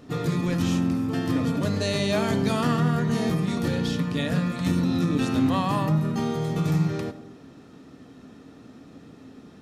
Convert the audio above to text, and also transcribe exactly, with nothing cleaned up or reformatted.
You wish, cause when they are gone, if you wish again, you lose them all.